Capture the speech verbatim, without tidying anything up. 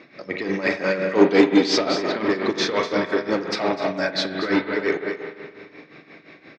McKinley, uh, pro debut Saturday. It's going to be a good shot. If anything, the other talent on there, some great, great